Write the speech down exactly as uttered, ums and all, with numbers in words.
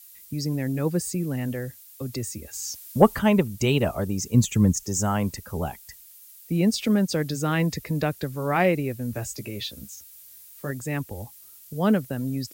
using their Nova C lander, Odysseus. What kind of data are these instruments designed to collect? The instruments are designed to conduct a variety of investigations. For example, one of them used